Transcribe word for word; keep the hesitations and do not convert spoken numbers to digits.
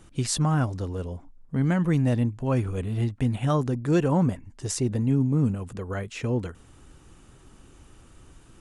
He smiled a little, remembering that in boyhood it had been held a good omen to see the new moon over the right shoulder.